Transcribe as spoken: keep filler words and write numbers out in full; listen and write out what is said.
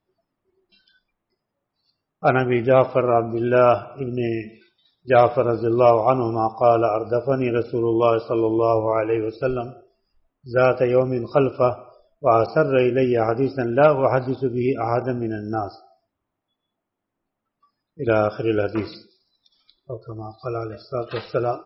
عن أبي جعفر عبد الله ابن جعفر رضي الله عنهما قال أردفني رسول الله صلى الله عليه وسلم ذات يوم خلفه وأسر إلي حديثا لا أحدث به أحدا من الناس إلى آخر الحديث أو كما قال عليه الصلاة والسلام.